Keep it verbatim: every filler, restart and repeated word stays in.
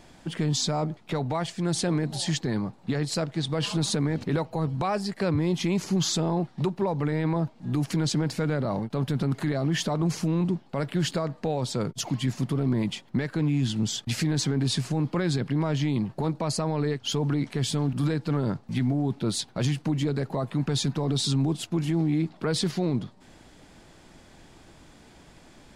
que a gente sabe que é o baixo financiamento do sistema. E a gente sabe que esse baixo financiamento ele ocorre basicamente em função do problema do financiamento federal. Estamos tentando criar no Estado um fundo para que o Estado possa discutir futuramente mecanismos de financiamento desse fundo. Por exemplo, imagine, quando passar uma lei sobre questão do Detran, de multas, a gente podia adequar que um percentual dessas multas podiam ir para esse fundo.